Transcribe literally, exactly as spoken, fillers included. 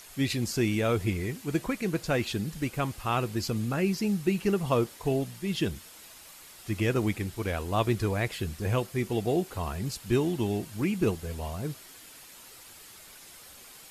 Vision C E O here with a quick invitation to become part of this amazing beacon of hope called Vision. Together we can put our love into action to help people of all kinds build or rebuild their lives